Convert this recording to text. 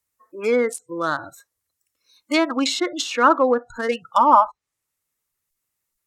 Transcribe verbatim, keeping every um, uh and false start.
is love, then we shouldn't struggle with putting off